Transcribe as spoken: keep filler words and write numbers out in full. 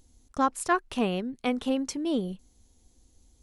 Klopstock came and came to me.